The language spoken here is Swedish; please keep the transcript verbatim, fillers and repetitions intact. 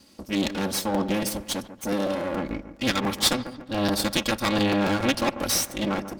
vi är svaga i stort sett eh, hela matchen. Eh, så jag tycker att han är, han är klart bäst i United.